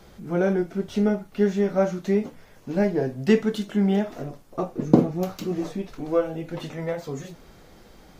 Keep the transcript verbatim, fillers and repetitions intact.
Voilà le petit meuble que j'ai rajouté. Là, il y a des petites lumières. Alors, hop, je vais voir tout de suite. Voilà, les petites lumières sont juste...